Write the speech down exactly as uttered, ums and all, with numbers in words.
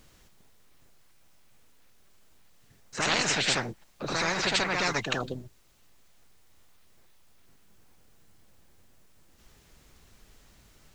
Science fiction. Science fiction में क्या देखते हो तुम?